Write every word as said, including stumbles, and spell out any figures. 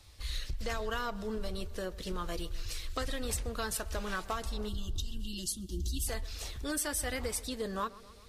De a ura bun venit primăverii. Bătrânii spun că în săptămâna patimii cerurile sunt închise, însă se redeschid în noapte